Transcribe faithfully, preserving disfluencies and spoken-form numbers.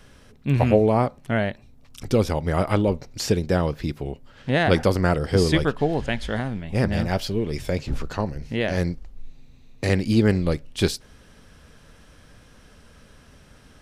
mm-hmm. a whole lot. Right. It does help me. I, I love sitting down with people. Yeah. Like, doesn't matter who. Super like, cool. Thanks for having me. Yeah, man, know? absolutely. Thank you for coming. Yeah. And, and even like just